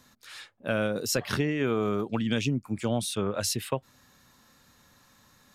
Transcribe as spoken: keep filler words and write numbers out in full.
Euh, ça crée, euh, on l'imagine, une concurrence assez forte.